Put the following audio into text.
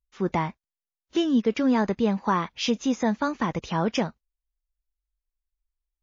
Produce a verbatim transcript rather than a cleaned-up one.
负担。另一个重要的变化是计算方法的调整。